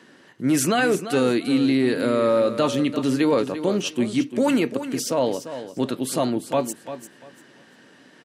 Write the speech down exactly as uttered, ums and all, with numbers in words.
не знают или э, даже не подозревают о том, что Япония подписала вот эту самую под...